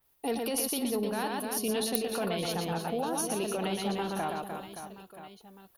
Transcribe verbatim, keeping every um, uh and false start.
El que és fill d'un gat, si no se li coneix amb la cua, se li coneix amb el cap.